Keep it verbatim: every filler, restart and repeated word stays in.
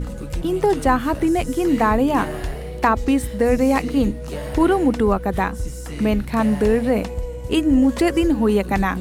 ᱤᱧ ᱫᱚ ᱡᱟᱦᱟᱸ ᱛᱤᱱᱟᱹᱜ ᱜᱤᱧ ᱫᱟᱲᱮᱭᱟᱜ ᱛᱟᱹᱯᱤᱥ ᱫᱟᱹᱲ ᱨᱮᱭᱟᱜ ᱜᱤᱧ ᱠᱩᱨᱩᱢᱩᱴᱩ ᱟᱠᱟᱫᱟ, ᱢᱮᱱᱠᱷᱟᱱ ᱫᱟᱹᱲ ᱨᱮ ᱤᱧ ᱢᱩᱪᱟᱹᱫ ᱤᱧ ᱦᱩᱭ ᱟᱠᱟᱱᱟ ᱾